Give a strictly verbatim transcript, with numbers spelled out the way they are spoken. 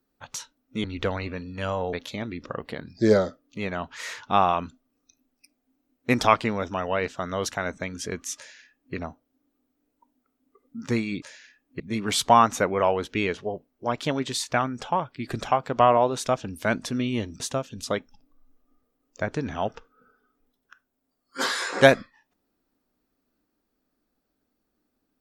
and you don't even know it can be broken. Yeah. You know, um, in talking with my wife on those kind of things, it's, you know, the the response that would always be is, well, why can't we just sit down and talk? You can talk about all this stuff and vent to me and stuff. And it's like, that didn't help. That